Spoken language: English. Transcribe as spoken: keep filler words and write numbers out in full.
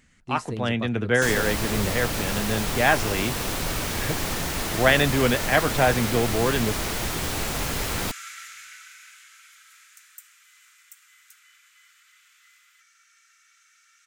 aquaplaned into the barrier, exiting the hairpin, and then Gasly ran into an advertising billboard and was